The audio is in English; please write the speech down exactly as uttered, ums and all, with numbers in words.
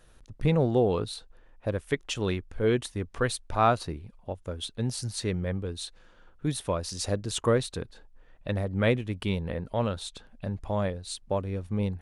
The penal laws had effectually purged the oppressed party of those insincere members whose vices had disgraced it, and had made it again an honest and pious body of men.